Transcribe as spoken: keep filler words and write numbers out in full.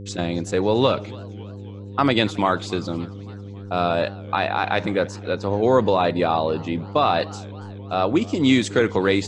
saying and say, well, look, I'm against Marxism. Uh, I, I think that's that's a horrible ideology, but uh, we can use critical race